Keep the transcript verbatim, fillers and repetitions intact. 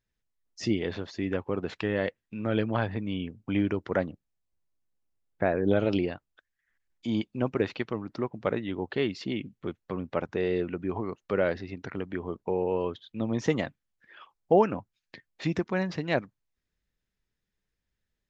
Sí, eso estoy de acuerdo. Es que eh, no leemos hace ni un libro por año. O sea, es la realidad. Y no, pero es que por ejemplo tú lo comparas y digo, ok, sí, pues por mi parte los videojuegos, pero a veces siento que los videojuegos no me enseñan. O bueno, sí te pueden enseñar,